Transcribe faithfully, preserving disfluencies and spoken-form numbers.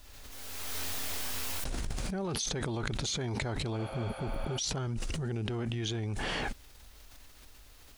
Now let's take a look at the same calculation. This time we're going to do it using